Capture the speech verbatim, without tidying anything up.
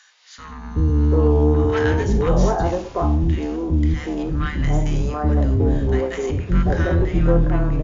So what other sports do you, do you have in mind? Let's say you were to, like let's say people come, then you will bring